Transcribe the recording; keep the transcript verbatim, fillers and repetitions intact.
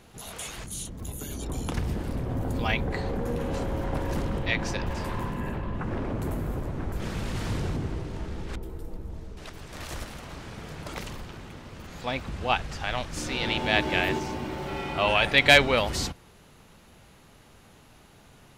Options available. Blank. Exit. Blank what? I don't see any bad guys. Oh, I think I will.